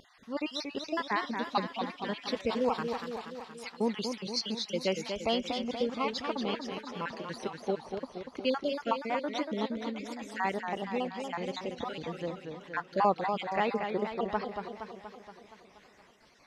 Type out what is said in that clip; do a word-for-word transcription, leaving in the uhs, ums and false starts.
Segundo os cientistas, a existência mudou radicalmente a marca do seu corpo, criando a aerodinâmica necessária para realizar esta proeza. A cobra atrai o corpo para